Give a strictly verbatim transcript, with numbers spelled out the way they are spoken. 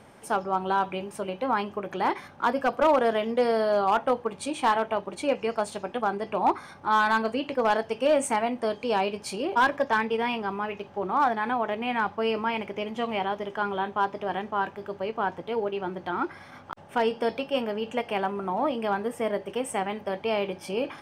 சாப்பிடுவாங்களா அப்படின்னு சொல்லிட்டு வாங்கி கொடுக்கல. அதுக்கப்புறம் ஒரு ரெண்டு ஆட்டோ பிடிச்சி ஷேர் ஆட்டோ பிடிச்சி எப்படியோ கஷ்டப்பட்டு வந்துட்டோம். நாங்கள் வீட்டுக்கு வரத்துக்கே செவன் தேர்ட்டி ஆயிடுச்சு. பார்க்கை தாண்டி தான் எங்கள் அம்மா வீட்டுக்கு போனோம். அதனால உடனே நான் போய் அம்மா எனக்கு தெரிஞ்சவங்க யாராவது இருக்காங்களான்னு பார்த்துட்டு வரேன், பார்க்குக்கு போய் பார்த்துட்டு ஓடி வந்துட்டான். ஃபைவ் தேர்ட்டிக்கு எங்கள் வீட்டில் கிளம்புனோம். இங்கே வந்து சேர்றதுக்கே செவன் தேர்ட்டி ஆயிடுச்சு.